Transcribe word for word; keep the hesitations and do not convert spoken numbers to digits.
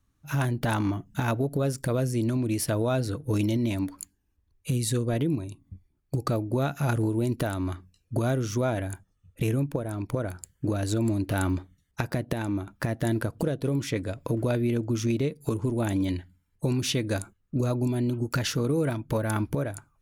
aha ntaama ahabw'okuba zikaba ziine omuriisa waazo oine n'embwa. Eizooba rimwe gukagwa aha ruhu rw'entaama gwarujwara, reero mpora mpora gwaza omu ntaama. Akataama katandika kukuratira omushega ogwabaire gujwire oruhu rwa nyina. Omushega gwaguma nigukashoroora mpora mpora